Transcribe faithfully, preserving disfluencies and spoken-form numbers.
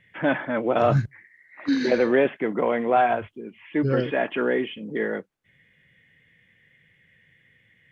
Well, yeah, the risk of going last is super right. saturation here.